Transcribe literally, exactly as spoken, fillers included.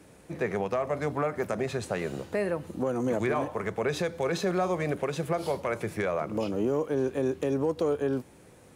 que votaba al Partido Popular que también se está yendo. Pedro. Bueno, mira, cuidado, primer... porque por ese, por ese lado viene, por ese flanco aparece Ciudadanos. Bueno, yo el, el, el voto... El...